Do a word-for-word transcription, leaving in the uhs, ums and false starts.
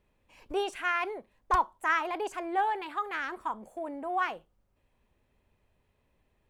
ดิฉันตกใจและดิฉันลื่นในห้องน้ำของคุณด้วย